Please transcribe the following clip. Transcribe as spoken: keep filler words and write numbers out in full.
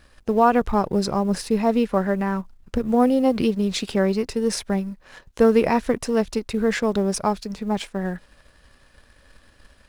The water pot was almost too heavy for her now, but morning and evening she carried it to the spring, though the effort to lift it to her shoulder was often too much for her.